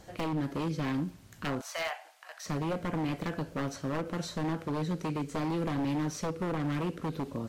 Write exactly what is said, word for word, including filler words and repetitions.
Aquell mateix any, el CERN accedia a permetre que qualsevol persona pogués utilitzar lliurement el seu programari i protocol.